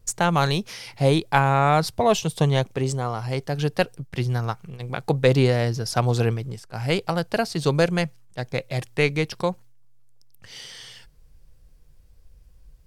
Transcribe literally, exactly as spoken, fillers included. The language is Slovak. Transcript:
stávali, hej, a spoločnosť to nejak priznala, hej, takže ter- priznala, ako berie za samozrejme dneska, hej, ale teraz si zoberme také RTGčko,